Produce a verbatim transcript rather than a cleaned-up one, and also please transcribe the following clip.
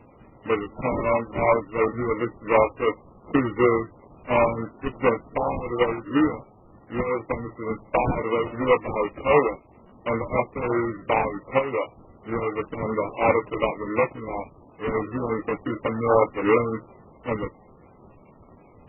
but it's coming on now as well here. This is also Tuesday. Um, it's just inspired right here. You know, something is inspired right here by Torah. And the essays by Torah. You know, the thing, the article that we're looking at. You know, you can see some more of the links and the